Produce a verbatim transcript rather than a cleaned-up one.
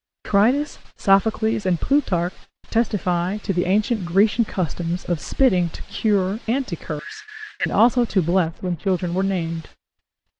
Critias, Sophocles, and Plutarch testify to the ancient Grecian customs of spitting to cure and to curse, and also to bless when children were named.